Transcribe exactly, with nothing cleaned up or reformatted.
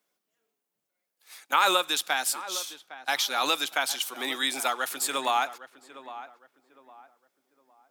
Now, I love this passage. I love this passage. Actually, I love this passage for many reasons. I reference it a lot.